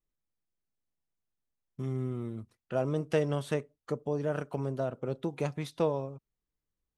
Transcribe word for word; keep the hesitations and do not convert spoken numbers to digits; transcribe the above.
Mm, realmente no sé qué podría recomendar, pero tú, ¿qué has visto?